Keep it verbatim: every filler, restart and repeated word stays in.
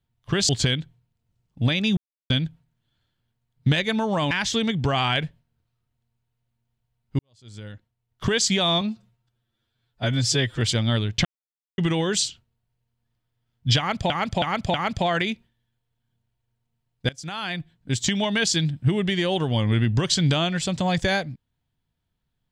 Chris Hilton, Lainey Wilson, Megan Maroney, Ashley McBride. Who else is there? Chris Young. I didn't say Chris Young earlier. Troubadours. John Paul, John Paul, John Paul, John Party. That's nine. There's two more missing. Who would be the older one? Would it be Brooks and Dunn or something like that?